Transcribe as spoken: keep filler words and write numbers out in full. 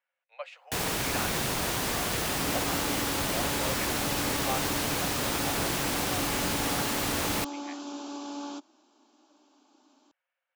مشہور